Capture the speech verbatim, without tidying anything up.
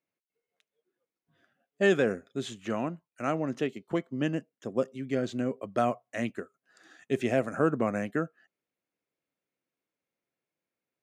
Hey there, this is John, and I want to take a quick minute to let you guys know about Anchor. If you haven't heard about Anchor,